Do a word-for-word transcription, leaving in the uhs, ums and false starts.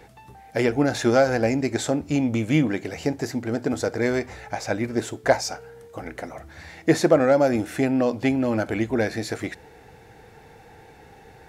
Hay algunas ciudades de la India que son invivibles, que la gente simplemente no se atreve a salir de su casa con el calor. Ese panorama de infierno digno de una película de ciencia ficción.